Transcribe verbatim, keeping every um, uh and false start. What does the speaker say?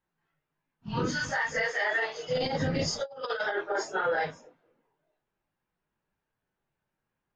Also, success as an entertainer took its toll on her personal life.